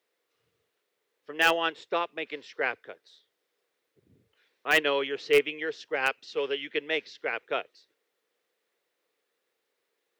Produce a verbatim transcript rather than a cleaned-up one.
From now on, stop making scrap cuts. I know you're saving your scrap so that you can make scrap cuts.